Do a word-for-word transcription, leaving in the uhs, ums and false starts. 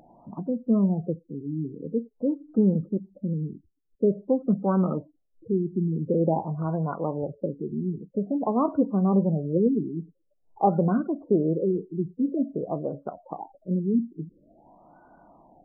I just don't want this for you. This, this screen keeps telling me. So it's first and foremost creating your data and having that level of sacred need. So some, a lot of people are not even aware of the magnitude or the frequency of their self-talk. And we,